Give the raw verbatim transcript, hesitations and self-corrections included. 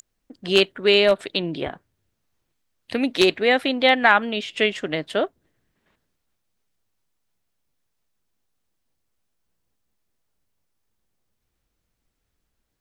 Gateway of India. তুমি gateway of ইন্ডিয়ার নাম নিশ্চয়ই শুনেছো।